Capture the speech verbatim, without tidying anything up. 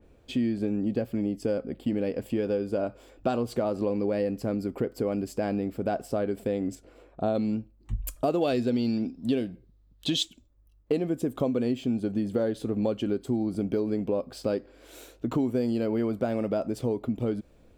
issues, and you definitely need to accumulate a few of those uh, battle scars along the way in terms of crypto understanding for that side of things. Um, otherwise, I mean, you know, just innovative combinations of these very sort of modular tools and building blocks. Like the cool thing, you know, we always bang on about this whole composable